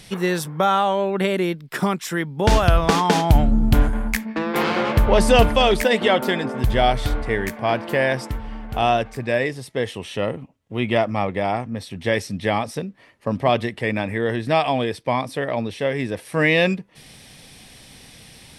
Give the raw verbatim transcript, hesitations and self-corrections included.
This bald-headed country boy along. What's up, folks? Thank y'all tuning into the Josh Terry podcast. Uh, today is a special show. We got my guy, Mister Jason Johnson from Project K nine Hero, who's not only a sponsor on the show, he's a friend.